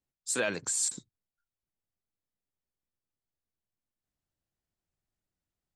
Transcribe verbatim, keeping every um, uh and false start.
سير أليكس.